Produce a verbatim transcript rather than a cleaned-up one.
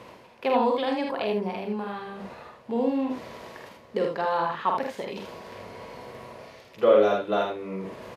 Cái mong ước lớn nhất của em là em uh, muốn được uh, học bác sĩ. Rồi là là